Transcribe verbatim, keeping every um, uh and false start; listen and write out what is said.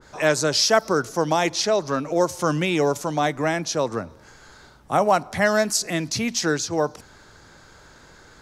as a shepherd for my children or for me or for my grandchildren. I want parents and teachers who are